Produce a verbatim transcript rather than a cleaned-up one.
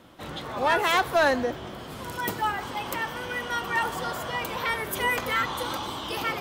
What happened? Oh my gosh, I can't remember. I was so scared. They had a pterodactyl. They had a